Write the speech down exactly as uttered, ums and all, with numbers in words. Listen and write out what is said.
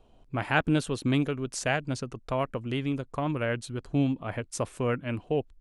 My happiness was mingled with sadness at the thought of leaving the comrades with whom I had suffered and hoped.